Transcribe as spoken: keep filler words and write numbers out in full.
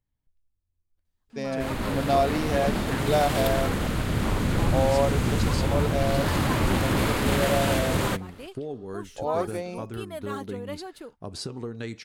हैं, मनाली है, शिमला है और कसौल है, वगैरह है, forward to the other buildings of similar nature.